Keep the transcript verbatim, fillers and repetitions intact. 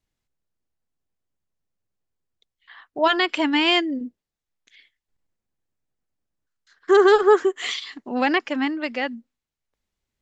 وانا كمان. وانا كمان بجد.